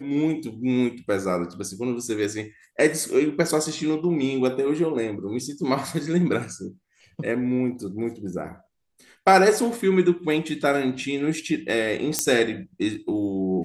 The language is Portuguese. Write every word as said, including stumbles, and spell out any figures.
muito, muito pesada. Tipo assim, quando você vê assim, é de- o pessoal assistindo no domingo, até hoje eu lembro. Me sinto mal só de lembrar, assim. É muito, muito bizarro. Parece um filme do Quentin Tarantino esti- é, em série. E- O